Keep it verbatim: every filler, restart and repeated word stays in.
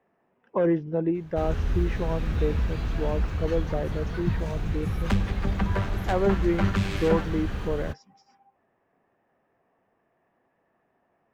Originally, the Sichuan Basin was covered by the Sichuan Basin evergreen broadleaf forests.